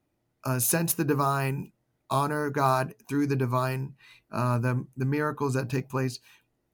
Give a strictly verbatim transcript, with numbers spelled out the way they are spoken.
uh, sense the divine, honor God through the divine, uh, the, the miracles that take place.